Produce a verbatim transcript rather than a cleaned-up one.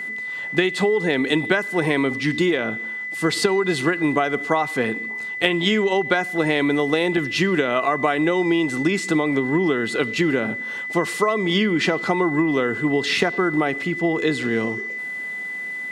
They told him, in Bethlehem of Judea, for so it is written by the prophet, and you, O Bethlehem, in the land of Judah, are by no means least among the rulers of Judah, for from you shall come a ruler who will shepherd my people Israel.